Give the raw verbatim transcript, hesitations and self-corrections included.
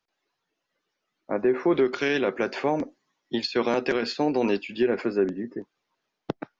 À défaut de créer la plate-forme, il serait intéressant d'en étudier la faisabilité.